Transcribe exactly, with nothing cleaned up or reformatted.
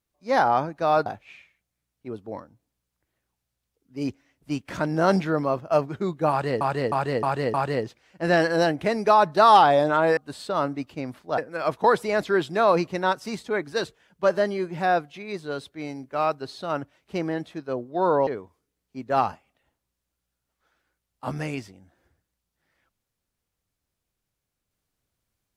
yeah, God, he was born. The the conundrum of, of who God is. God is, God is, God is, God is. And then, and then, can God die? And I, the Son became flesh. Of course, the answer is no, he cannot cease to exist. But then you have Jesus, being God the Son, came into the world. He died. Amazing.